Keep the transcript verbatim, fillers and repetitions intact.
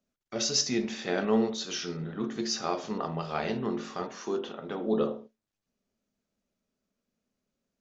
Was ist die Entfernung zwischen Ludwigshafen am Rhein und Frankfurt an der Oder?